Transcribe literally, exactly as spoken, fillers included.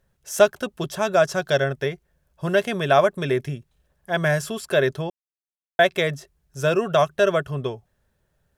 सख़्तु पुछा-ॻाछा करण ते हुन खे मिलावट मिले थी ऐं महसूस करे थो पैकेज ज़रूरु डॉक्टर वटि हूंदो।